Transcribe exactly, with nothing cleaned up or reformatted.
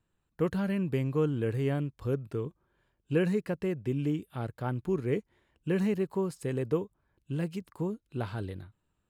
ᱴᱚᱴᱷᱟᱨᱮᱱ ᱵᱮᱝᱜᱚᱞ ᱞᱟᱹᱲᱦᱟᱹᱭᱟᱱ ᱯᱷᱟᱹᱫᱽ ᱫᱚ ᱞᱟᱹᱲᱦᱟᱹᱭ ᱠᱟᱛᱮ ᱫᱤᱞᱞᱤ ᱟᱨ ᱠᱟᱱᱯᱩᱨ ᱨᱮ ᱞᱟᱹᱲᱦᱟᱹᱭ ᱨᱮᱠᱚ ᱥᱮᱞᱮᱫᱚᱜ ᱞᱟᱹᱜᱤᱫ ᱠᱚ ᱞᱟᱦᱟ ᱞᱮᱱᱟ ᱾